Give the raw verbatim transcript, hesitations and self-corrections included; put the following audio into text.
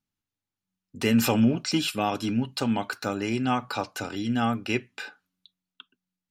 Denn vermutlich war die Mutter Magdalena Katharina geb.